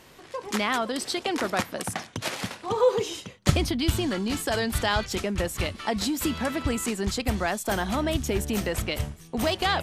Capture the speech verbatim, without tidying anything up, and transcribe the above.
Now there's chicken for breakfast. Introducing the new Southern Style Chicken Biscuit, a juicy, perfectly seasoned chicken breast on a homemade tasting biscuit. Wake up!